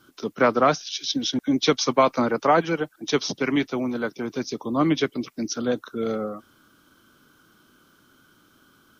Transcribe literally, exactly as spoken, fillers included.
prea drastice și încep să bată în retragere, încep să permită unele activități economice pentru că înțeleg că